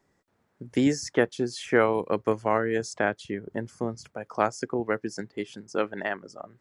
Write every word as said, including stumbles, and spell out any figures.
These sketches show a Bavaria statue influenced by classical representations of an Amazon.